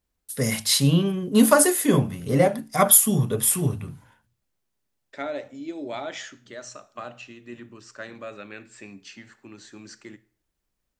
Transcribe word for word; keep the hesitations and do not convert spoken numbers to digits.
Espertinho em fazer filme. Ele é ab- absurdo, absurdo. Cara, e eu acho que essa parte aí dele buscar embasamento científico nos filmes que ele